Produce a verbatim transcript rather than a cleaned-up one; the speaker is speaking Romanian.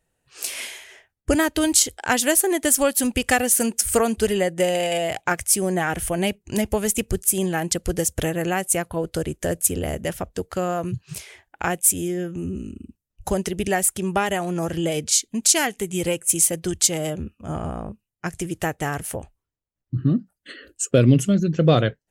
Până atunci, aș vrea să ne dezvolți un pic care sunt fronturile de acțiune ARFO. Ne-ai, ne-ai povestit puțin la început despre relația cu autoritățile, de faptul că ați contribuit la schimbarea unor legi. În ce alte direcții se duce uh, activitatea ARFO? Uh-huh. Super, mulțumesc de întrebare.